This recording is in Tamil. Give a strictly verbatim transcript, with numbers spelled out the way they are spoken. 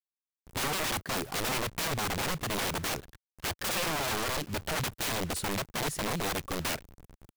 அவர்களுக்கு அவரை விட்டால் வேறு வழி தெரியாததால் அக்கறையுள்ள ஊரை விட்டாவிட்டால் என்று சொல்லி பரிசினை ஏறிக்கொண்டார்.